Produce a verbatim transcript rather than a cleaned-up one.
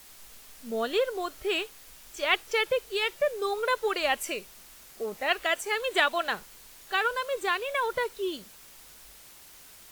মলের মধ্যে চ্যাটচ্যাটে কি একটা নোংরা পড়ে আছে, ওটার কাছে আমি যাব না, কারণ আমি জানি না ওটা কি।